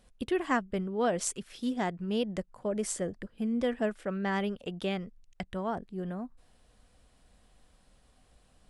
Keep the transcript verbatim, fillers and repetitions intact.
It would have been worse if he had made the codicil to hinder her from marrying again at all, you know.